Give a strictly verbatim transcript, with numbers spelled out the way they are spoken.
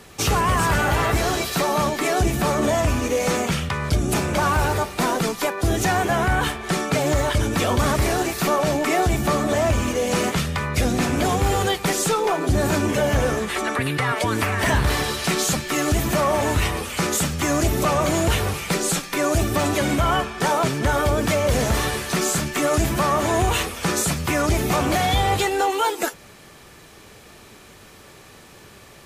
Beautiful, beautiful lady. 봐도 봐도 예쁘잖아. Yeah, you're my beautiful, beautiful lady. 그냥 눈을 뗄 수 없는 girl. Now break it down one time. So beautiful, so beautiful, so beautiful. You know, no, no, yeah. So beautiful, so beautiful. 내게 너만